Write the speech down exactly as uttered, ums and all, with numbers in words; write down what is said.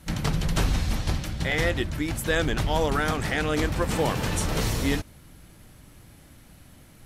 And it beats them in all-around handling and performance. The